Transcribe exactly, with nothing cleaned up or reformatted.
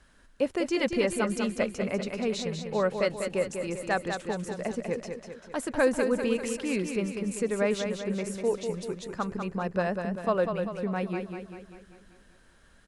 If there did appear some defect in education or offence against the established forms of etiquette, I suppose it would be excused in consideration of the misfortunes which accompanied my birth and followed me through my youth.